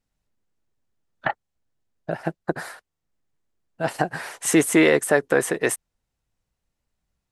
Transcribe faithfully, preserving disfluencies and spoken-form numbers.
Sí, sí, exacto. Es,